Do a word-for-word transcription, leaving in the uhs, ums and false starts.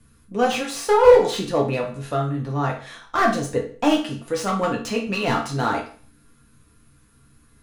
"Bless your soul," she told me over the phone in delight. "I've just been aching for someone to take me out tonight."